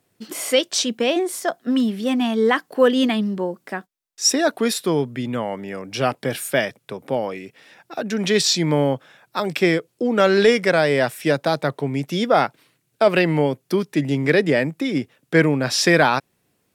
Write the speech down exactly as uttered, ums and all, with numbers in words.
Se ci penso, mi viene l'acquolina in bocca. Se a questo binomio già perfetto poi aggiungessimo anche un'allegra e affiatata comitiva, avremmo tutti gli ingredienti per una serata